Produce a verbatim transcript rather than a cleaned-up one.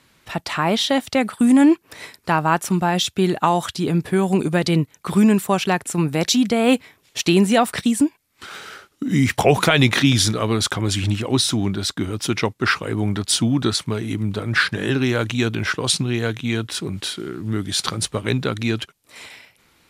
Parteichef der Grünen. Da war zum Beispiel auch die Empörung über den grünen Vorschlag zum Veggie Day. Stehen Sie auf Krisen? Ich brauche keine Krisen, aber das kann man sich nicht aussuchen. Das gehört zur Jobbeschreibung dazu, dass man eben dann schnell reagiert, entschlossen reagiert und äh, möglichst transparent agiert.